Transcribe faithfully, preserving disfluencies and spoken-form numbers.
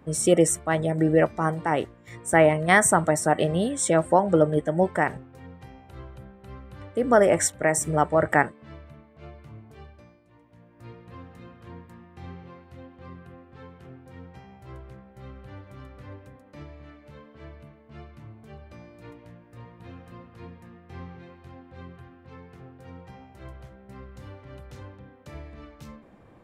menyisir di sepanjang bibir pantai. Sayangnya sampai saat ini Xiaofeng belum ditemukan. Tim Bali Express melaporkan.